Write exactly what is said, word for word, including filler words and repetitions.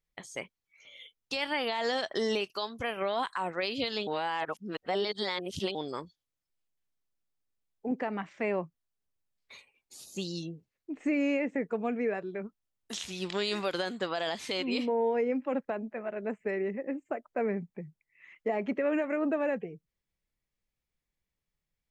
Ya sé. ¿Qué regalo le compra Roa a Rachel en Guaro? Dale la uno. Un camafeo. Sí, Sí, ese, ¿cómo olvidarlo? sí, muy importante para la serie. Muy importante para la serie, exactamente. Ya, aquí te va una pregunta para ti.